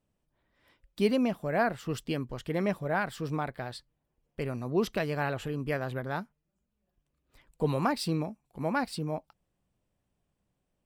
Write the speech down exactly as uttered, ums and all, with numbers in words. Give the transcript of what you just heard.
Quiere mejorar sus tiempos, quiere mejorar sus marcas, pero no busca llegar a las Olimpiadas, ¿verdad? Como máximo, como máximo,